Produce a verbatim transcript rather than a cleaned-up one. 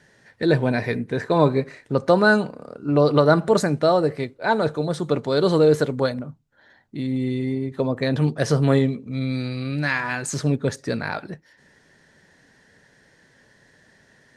Él es buena gente. Es como que lo toman, lo, lo dan por sentado de que, ah, no, es como es superpoderoso, debe ser bueno. Y como que eso eso es muy, mm, nah, eso es muy cuestionable.